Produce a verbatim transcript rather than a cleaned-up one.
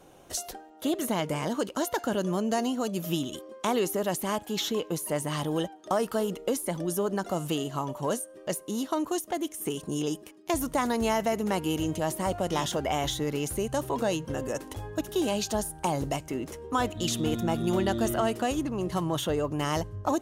Képzeld el, hogy azt akarod mondani, hogy Willy. Először a szád kissé összezárul, ajkaid összehúzódnak a V hanghoz, az I hanghoz pedig szétnyílik. Ezután a nyelved megérinti a szájpadlásod első részét a fogaid mögött, hogy kiejtsd az L betűt. Majd ismét megnyúlnak az ajkaid, mintha mosolyognál, ahogy